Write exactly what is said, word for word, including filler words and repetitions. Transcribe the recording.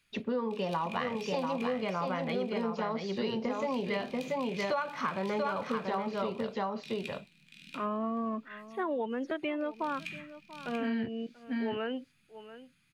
就不用给老板，现金不用给老板的，也不用交税，但是你的但是你的刷卡的那个会交税的，会交税的。哦，像我们这边的话，嗯，嗯我们我们